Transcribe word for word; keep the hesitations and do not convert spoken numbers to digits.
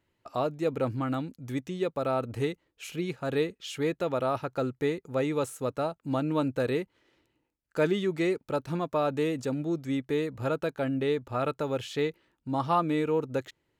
ಆದ್ಯಬ್ರಹ್ಮಣಂ ದ್ವಿತೀಯಪರಾರ್ಧೇ ಶ್ರೀಹರೇ ಶ್ವೇತವರಾಹಕಲ್ಪೇ Vaivasvata ಮನ್ವಂತರೇ ಕಲಿಯುಗೇ ಪ್ರಥಮಪಾದೇ ಜಂಬೂದ್ವೀಪೇ ಭರತಖಂಡೇ ಭಾರತವರ್ಷೇ ಮಹಾಮೇರೋರ್ದಕ್ಷಿಣೇ